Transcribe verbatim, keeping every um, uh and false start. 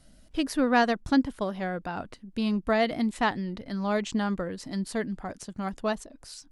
Pigs were rather plentiful hereabout, being bred and fattened in large numbers in certain parts of North Wessex.